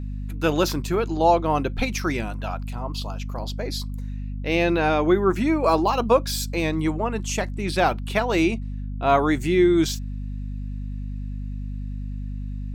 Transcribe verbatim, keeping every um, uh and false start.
to listen to it, log on to patreon.com slash crawlspace. And uh, we review a lot of books, and you want to check these out. Kelly uh, reviews